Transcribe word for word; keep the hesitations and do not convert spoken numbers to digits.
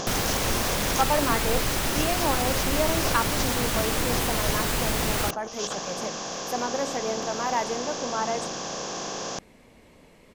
પકડ માટે પીએમઓએ ક્લિયરન્સ આપી દીધું હોય તે સમયમાં તેની પકડ થઈ શકે છે. સમગ્ર ષડયંત્રમાં રાજેન્દ્ર કુમાર જ